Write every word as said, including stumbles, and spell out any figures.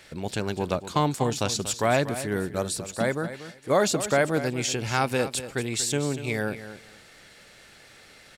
multilingual.com forward slash subscribe if you're not a subscriber. If you are a subscriber, then you should have it pretty soon here.